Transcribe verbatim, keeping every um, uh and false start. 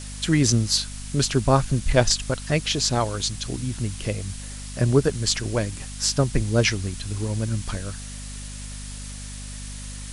reasons, Mister Boffin passed but anxious hours until evening came, and with it Mister Wegg, stumping leisurely to the Roman Empire.